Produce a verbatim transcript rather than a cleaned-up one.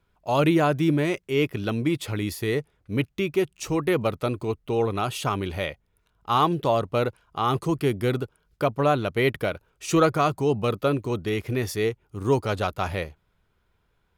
اوریادی میں ایک لمبی چھڑی سے مٹی کے چھوٹے برتن کو توڑنا شامل ہے، عام طور پر آنکھوں کے گرد کپڑا لپیٹ کر شرکاء کو برتن کو دیکھنے سے روکا جاتا ہے۔